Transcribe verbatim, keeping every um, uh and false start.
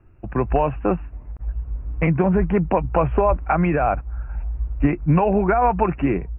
propuestas. Entonces, ¿qué pasó a mirar? Que no jugaba, ¿por qué?